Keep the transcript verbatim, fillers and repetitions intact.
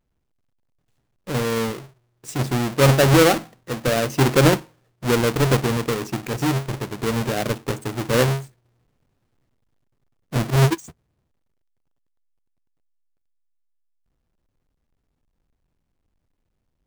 Eh, si su puerta lleva, él te va a decir que no, y el otro te tiene que decir que sí, porque te tiene que dar respuestas diferentes. Entonces,